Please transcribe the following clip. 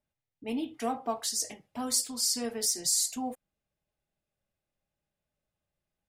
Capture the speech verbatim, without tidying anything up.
Many drop boxes and postal services store